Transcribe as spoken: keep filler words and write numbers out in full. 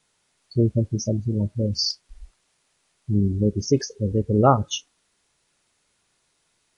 three twenty something like this. Hmm, maybe six, a little large.